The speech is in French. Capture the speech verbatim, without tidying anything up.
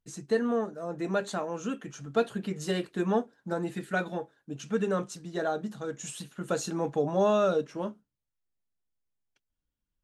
C'est tellement un des matchs à enjeu que tu peux pas truquer directement d'un effet flagrant. Mais tu peux donner un petit billet à l'arbitre, euh, tu siffles plus facilement pour moi, euh, tu vois.